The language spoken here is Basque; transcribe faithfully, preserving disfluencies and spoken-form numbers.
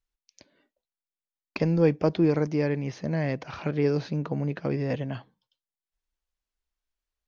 Kendu aipatu irratiaren izena eta jarri edozein komunikabiderena.